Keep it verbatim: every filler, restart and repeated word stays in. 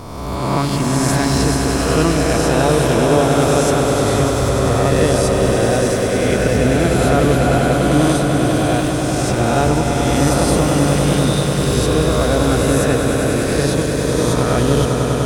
Sin mensajes fueron encarcelados debido a una falsa acusación de las autoridades que pretendían acusarlos de matar niños. Sin embargo, en esta zona no hay niños. Se debe pagar una fianza de treinta mil pesos. Sus compañeros